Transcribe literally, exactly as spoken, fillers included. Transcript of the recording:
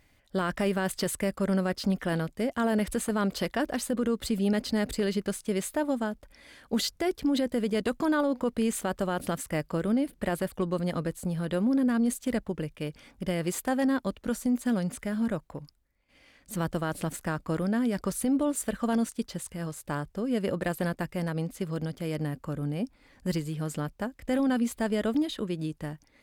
Lákají vás české korunovační klenoty, ale nechce se vám čekat, až se budou při výjimečné příležitosti vystavovat? Už teď můžete vidět dokonalou kopii svatováclavské koruny v Praze v klubovně Obecního domu na náměstí Republiky, kde je vystavena od prosince loňského roku. Svatováclavská koruna jako symbol svrchovanosti českého státu je vyobrazena také na minci v hodnotě jedné koruny z ryzího zlata, kterou na výstavě rovněž uvidíte.